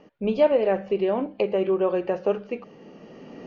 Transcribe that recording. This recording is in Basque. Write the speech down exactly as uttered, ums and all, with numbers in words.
Mila bederatziehun eta hirurogeita zortziko